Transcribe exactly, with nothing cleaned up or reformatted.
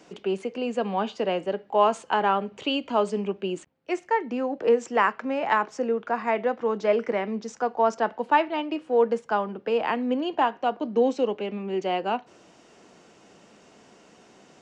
which basically is a moisturizer, costs around three thousand rupees. इसका dupe is Lakme absolute का hydra pro gel cream, जिसका cost आपको five ninety four discount पे, and mini pack तो आपको दो सौ रुपये में मिल जाएगा।